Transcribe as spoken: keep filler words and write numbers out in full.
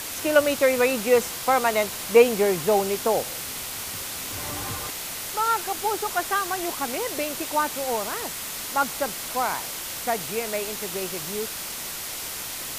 kilometer radius permanent danger zone ito. Mga kapuso, kasama nyo kami twenty-four oras. Mag-subscribe sa G M A Integrated News